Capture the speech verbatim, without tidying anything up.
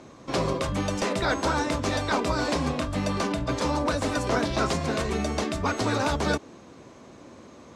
Take our time, take our wine, don't waste this precious time. What will happen?